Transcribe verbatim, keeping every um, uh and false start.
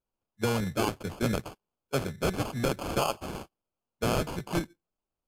going doctor Phoenix. Listen, they're just nuts doctors. Now, it's just,